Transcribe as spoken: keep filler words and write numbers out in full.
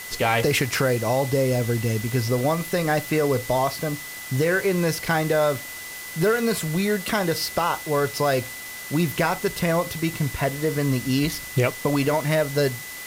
this guy. They should trade all day, every day, because the one thing I feel with Boston, they're in this kind of, they're in this weird kind of spot where it's like, we've got the talent to be competitive in the East, yep. but we don't have the